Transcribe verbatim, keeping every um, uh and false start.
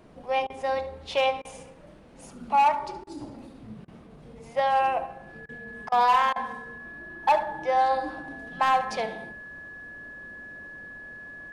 when the chains part, the climb up the mountain.